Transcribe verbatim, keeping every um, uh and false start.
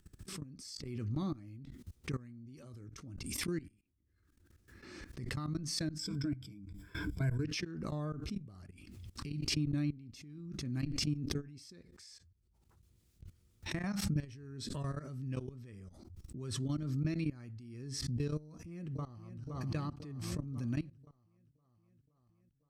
different state of mind during the other twenty-three. The Common Sense of Drinking by Richard R. Peabody, eighteen ninety-two to nineteen thirty-six. Half measures are of no avail was one of many ideas Bill and Bob, and Bob adopted Bob, from the nineteen